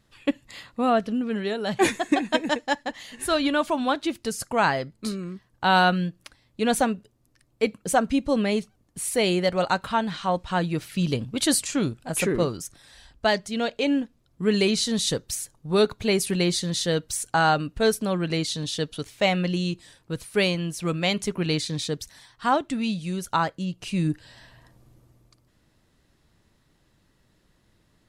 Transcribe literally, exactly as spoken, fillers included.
Wow, I didn't even realize. So, you know, from what you've described, mm. um, you know, some it some people may say that, well, I can't help how you're feeling, which is true, I true. suppose. But, you know, in relationships, workplace relationships, um, personal relationships with family, with friends, romantic relationships, how do we use our E Q